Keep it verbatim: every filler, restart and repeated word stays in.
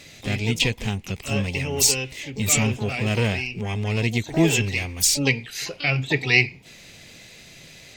yetarlicha tanqid qilmaganmiz. Inson huquqlari muammolariga ko'z yumganmiz.